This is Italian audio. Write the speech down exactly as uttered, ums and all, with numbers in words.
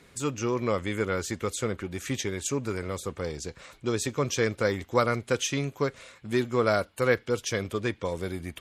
Mezzogiorno a vivere la situazione più difficile nel sud del nostro paese, dove si concentra il quarantacinque virgola tre per cento dei poveri di